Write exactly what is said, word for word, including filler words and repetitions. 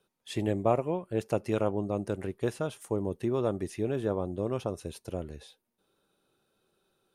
Sin embargo, esta tierra abundante en riquezas fue motivo de ambiciones y abandonos ancestrales.